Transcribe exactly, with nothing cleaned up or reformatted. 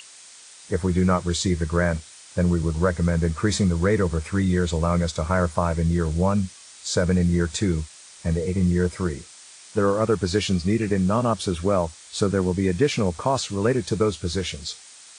If we do not receive the grant, then we would recommend increasing the rate over three years, allowing us to hire five in year one, seven in year two, and eight in year three. There are other positions needed in non-ops as well, so there will be additional costs related to those positions.